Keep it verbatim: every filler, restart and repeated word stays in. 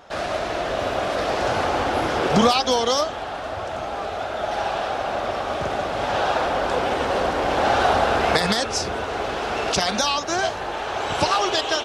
Burak'a doğru. Mehmet kendi aldı. Faul bekledi.